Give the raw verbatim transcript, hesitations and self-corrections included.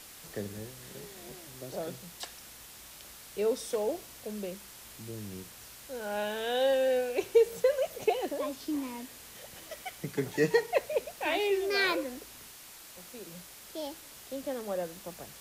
Né? Eu sou com B. Bonito. Ah, isso eu não quero. Fascinado. Com o quê? Fascinado. Ô filho. O quê? Quem que é a namorada do papai?